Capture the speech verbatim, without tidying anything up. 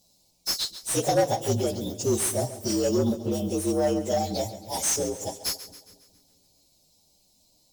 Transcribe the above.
Ssekabaka Edward Mutiisa ye yali omukulembeze wa Uganda asooka.